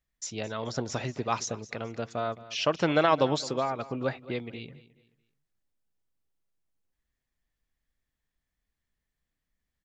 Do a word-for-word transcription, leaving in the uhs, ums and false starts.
يعني، او مثلا صحتي تبقى احسن والكلام ده، فمش شرط ان انا اقعد ابص بقى على كل واحد بيعمل ايه يعني.